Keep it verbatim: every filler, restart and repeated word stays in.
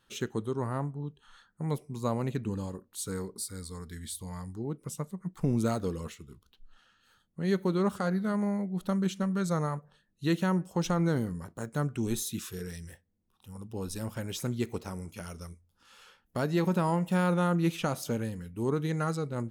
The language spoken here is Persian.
یک و دو رو هم بود، اما زمانی که دلار سه هزار و دویست تومان بود مثلا فکر کنم پانزده دلار شده بود. من یک و دو رو خریدم و گفتم بشینم بزنم، یکم خوشم نمیومد، بعدم دو سی فریمه، اون بازی هم خیلی نشستم یکو تموم کردم، بعد یکو تمام کردم یک شصت فریمه، دو رو دیگه نزدم،